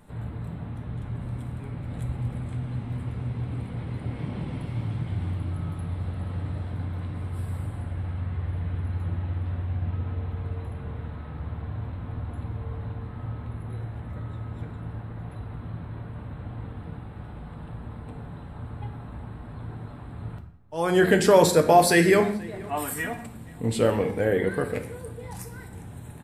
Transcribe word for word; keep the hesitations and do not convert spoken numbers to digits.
All in your control. Step off, say heel. All in heel. I'm sorry, there you go. Perfect.